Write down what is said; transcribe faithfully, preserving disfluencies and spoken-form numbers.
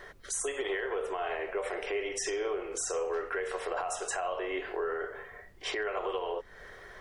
sleeping here with my girlfriend Katie too, and so we're grateful for the hospitality. We're here on a little